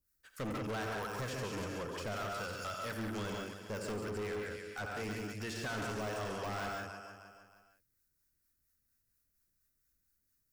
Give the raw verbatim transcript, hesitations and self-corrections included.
from the Black Orchestral Network. Shout out to uh, everyone that's over there. I think this shines a light on why